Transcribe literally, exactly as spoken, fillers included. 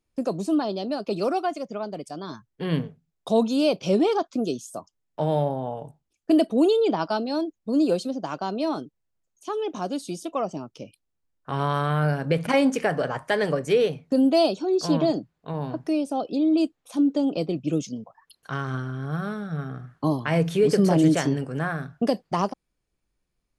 그러니까 무슨 말이냐면 그러니까 여러 가지가 들어간다 그랬잖아. 음. 거기에 대회 같은 게 있어. 어. 근데 본인이 나가면 본인이 열심히 해서 나가면 상을 받을 수 있을 거라 생각해. 아, 메타인지가 낮다는 거지? 근데 현실은 어, 어. 학교에서 일, 이, 삼 등 애들 밀어주는 거야. 아, 어, 아예 기회조차 주지 않는구나. 그러니까 나가